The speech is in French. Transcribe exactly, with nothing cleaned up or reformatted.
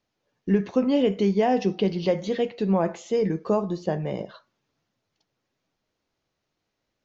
Le premier étayage auquel il a directement accès est le corps de sa mère.